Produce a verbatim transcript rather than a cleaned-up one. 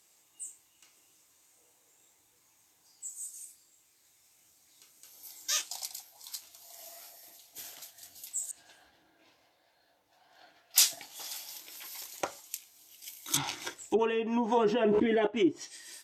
Pour les nouveaux jeunes puis la piste.